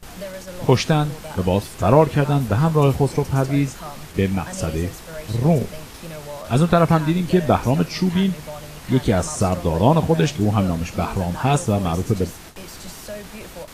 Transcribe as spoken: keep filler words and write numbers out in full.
کشتن و باز فرار کردن به همراه خسرو پرویز به مقصد روم. از اون طرف هم دیدیم که بهرام چوبین یکی از سرداران خودش که او هم نامش بهرام هست و معروف به